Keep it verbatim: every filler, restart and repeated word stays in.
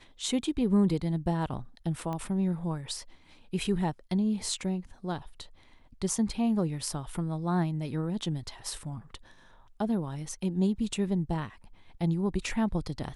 Should you be wounded in a battle and fall from your horse, if you have any strength left, disentangle yourself from the line that your regiment has formed. Otherwise, it may be driven back, and you will be trampled to death